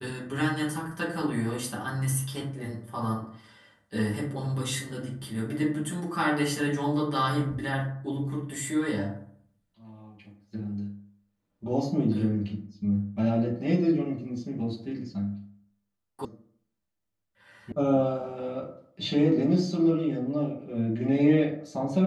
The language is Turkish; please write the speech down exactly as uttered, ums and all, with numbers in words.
e, Bran yatakta kalıyor. İşte annesi Catelyn falan e, hep onun başında dikiliyor. Bir de bütün bu kardeşlere Jon da dahil birer ulu kurt düşüyor ya. Aa, çok güzeldi. Ghost muydu E, Jon'unkinin ismi? Hayalet neydi? Jon'unkinin ismi Ghost değildi sanki. Ee, şey Lannister'ların yanına e, güneye Sansa